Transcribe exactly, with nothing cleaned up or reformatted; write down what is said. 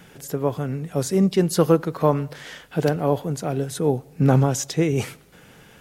Letzte Woche aus Indien zurückgekommen, hat dann auch uns alle so Namaste.